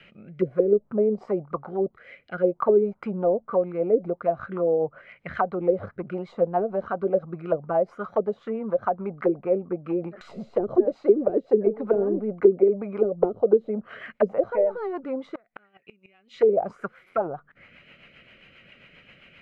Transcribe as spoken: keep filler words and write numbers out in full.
development, ההתבגרות, הרי כל תינוק, כל ילד לוקח לו, אחד הולך בגיל שנה ואחד הולך בגיל ארבע עשרה חודשים ואחד מתגלגל בגיל שישה חודשים והשני כבר מתגלגל בגיל ארבעה חודשים. אז איך אנחנו יודעים שהעניין של השפה